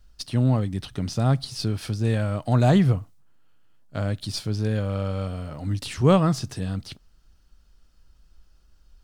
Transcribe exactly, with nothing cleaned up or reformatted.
avec des trucs comme ça, qui se faisaient euh, en live, euh, qui se faisaient euh, en multijoueur. Hein, c'était un petit